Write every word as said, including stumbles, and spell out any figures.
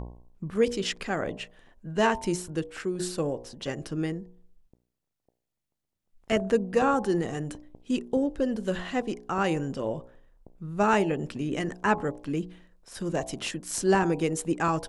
British courage, that is the true sort, gentlemen. At the garden end, he opened the heavy iron door, violently and abruptly, so that it should slam against the outer